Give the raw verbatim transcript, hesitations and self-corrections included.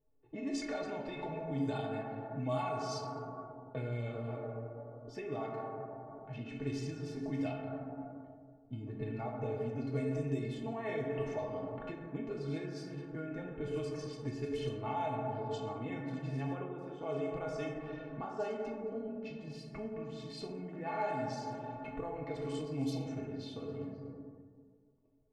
E nesse caso não tem como cuidar, né? Mas, uh, sei lá, cara, a gente precisa se cuidar. E em determinado da vida tu vai entender. Isso não é eu que estou falando, porque muitas vezes eu entendo pessoas que se decepcionaram com relacionamentos e dizem, agora eu vou ser sozinho para sempre. Mas aí tem um monte de estudos, e são milhares, que provam que as pessoas não são felizes sozinhas.